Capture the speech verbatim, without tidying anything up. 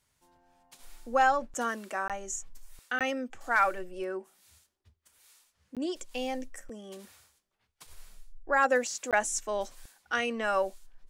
Well done, guys. I'm proud of you. Neat and clean. Rather stressful, I know,